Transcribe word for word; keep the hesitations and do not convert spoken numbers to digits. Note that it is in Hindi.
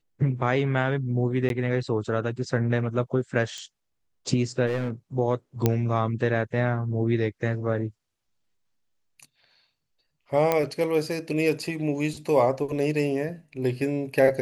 भाई मैं भी मूवी देखने का ही सोच रहा था कि संडे मतलब कोई फ्रेश चीज करें। बहुत घूम घामते रहते हैं, मूवी देखते हैं इस बारी। हाँ, आजकल वैसे इतनी अच्छी मूवीज तो आ तो नहीं रही हैं, लेकिन क्या